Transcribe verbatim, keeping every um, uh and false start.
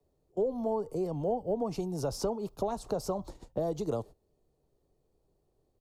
homo, homo, homogeneização e classificação é, de grãos.